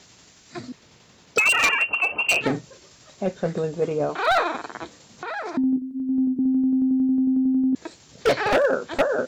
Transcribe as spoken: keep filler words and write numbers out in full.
I'm doing video. Purr, purr.